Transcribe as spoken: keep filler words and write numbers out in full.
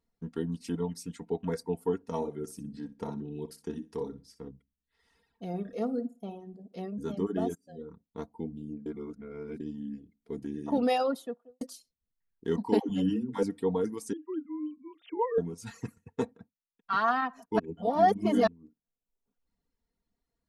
me permitiram me sentir um pouco mais confortável, assim, de estar num outro território, sabe? Eu eu entendo, eu Mas entendo adorei, assim, bastante. a a comida no lugar e poder Comeu chucrute? Eu comi, mas o que eu mais gostei foi do dos shawarmas. Ah, Pô, mas olha, quer dizer